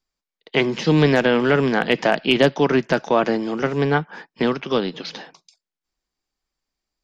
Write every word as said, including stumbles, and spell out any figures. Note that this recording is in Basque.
Entzumenaren ulermena eta irakurritakoaren ulermena neurtuko dituzte.